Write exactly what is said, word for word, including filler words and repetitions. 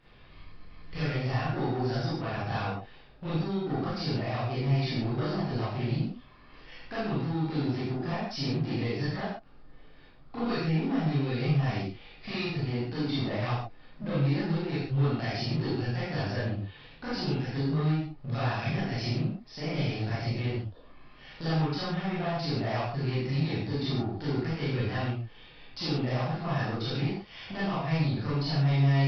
Theo đánh giá của Bộ Giáo dục và Đào tạo, nguồn thu của các trường đại học hiện nay chủ yếu vẫn là từ học phí. Các nguồn thu từ dịch vụ khác chiếm tỷ lệ rất thấp. Cũng bởi thế mà nhiều người e ngại khi thực hiện tự chủ đại học, đồng nghĩa với việc nguồn tài chính từ ngân sách giảm dần, các trường phải tự bơi và gánh nặng tài chính sẽ đè lại sinh viên. Là một trong hai mươi ba trường đại học thực hiện thí điểm tự chủ từ cách đây bảy năm, trường Đại học Bách khoa Hà Nội cho biết năm học hai nghìn không trăm hai mươi hai